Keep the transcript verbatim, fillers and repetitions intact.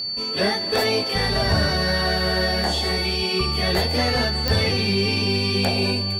لبيك لا شريك لك لبيك